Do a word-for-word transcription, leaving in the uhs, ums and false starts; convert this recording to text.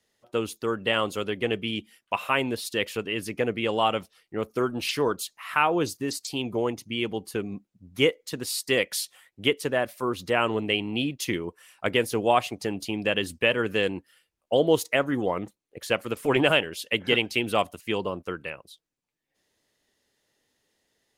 those third downs? Are they going to be behind the sticks? Or is it going to be a lot of, you know, third and shorts? How is this team going to be able to get to the sticks, get to that first down when they need to against a Washington team that is better than almost everyone except for the 49ers at getting teams off the field on third downs?